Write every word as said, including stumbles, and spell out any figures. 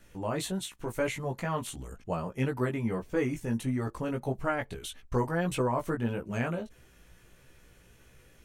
licensed professional counselor while integrating your faith into your clinical practice. Programs are offered in Atlanta,